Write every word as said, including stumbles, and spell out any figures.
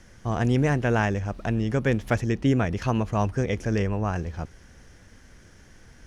อ๋ออันนี้ไม่อันตรายเลยครับอันนี้ก็เป็น facility ใหม่ที่เข้ามาพร้อมเครื่องเอ็กซเรย์เมื่อวานเลยครับ